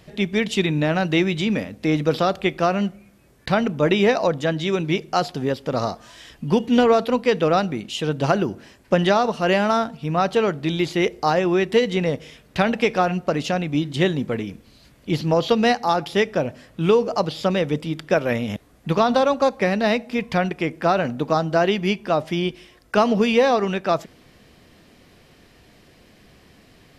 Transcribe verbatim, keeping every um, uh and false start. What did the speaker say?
शक्तिपीठ श्री नैना देवी जी में तेज बरसात के कारण ठंड बढ़ी है और जनजीवन भी अस्त व्यस्त रहा। गुप्त नवरात्रों के दौरान भी श्रद्धालु पंजाब, हरियाणा, हिमाचल और दिल्ली से आए हुए थे, जिन्हें ठंड के कारण परेशानी भी झेलनी पड़ी। इस मौसम में आग सेक कर लोग अब समय व्यतीत कर रहे हैं। दुकानदारों का कहना है कि ठंड के कारण दुकानदारी भी काफ़ी कम हुई है और उन्हें काफ़ी